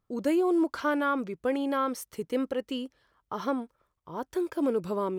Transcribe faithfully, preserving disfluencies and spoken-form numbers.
उदयोन्मुखानां विपणीनां स्थितिं प्रति अहम् आतङ्कम् अनुभवामि।